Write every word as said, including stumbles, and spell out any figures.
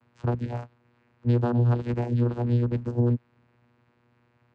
رابعا نظام هذه الأمور غني بالدهون.